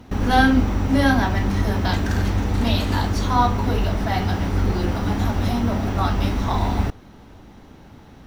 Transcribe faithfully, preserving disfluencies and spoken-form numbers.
เริ่มเรื่องอะมันคือแบบเมย์อะชอบคุยกับแฟนตอนกลางคืนแล้วมันทำให้หนูนอนไม่พอ